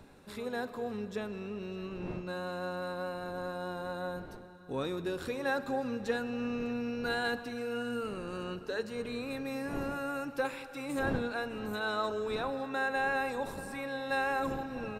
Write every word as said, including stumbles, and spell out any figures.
ويدخلكم جنات ويدخلكم جنات تجري من تحتها الأنهار يوم لا يخزي الله